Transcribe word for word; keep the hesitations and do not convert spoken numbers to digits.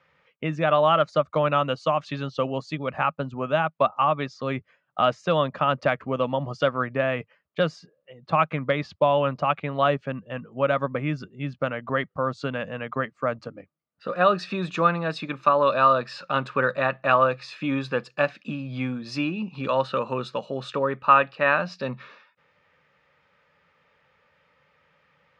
He's got a lot of stuff going on this offseason, so we'll see what happens with that. But obviously, uh, still in contact with him almost every day, just talking baseball and talking life and, and whatever. But he's he's been a great person and a great friend to me. So Alex Fuse joining us. You can follow Alex on Twitter at Alex Fuse. That's F E U Z. He also hosts the Whole Story podcast. And